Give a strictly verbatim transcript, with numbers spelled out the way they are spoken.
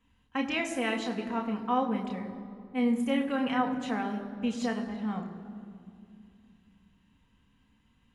I dare say I shall be coughing all winter, and instead of going out with Charley, be shut up at home.